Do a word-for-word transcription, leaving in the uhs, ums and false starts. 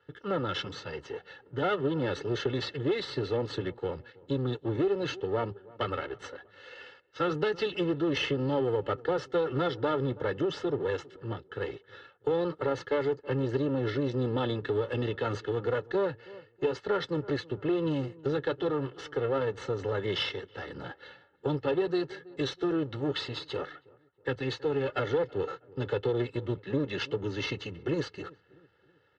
На нашем сайте. Да, вы не ослышались, весь сезон целиком, и мы уверены, что вам понравится. Создатель и ведущий нового подкаста — наш давний продюсер Уэст Маккрей. Он расскажет о незримой жизни маленького американского городка и о страшном преступлении, за которым скрывается зловещая тайна. Он поведает историю двух сестер. Это история о жертвах, на которые идут люди, чтобы защитить близких,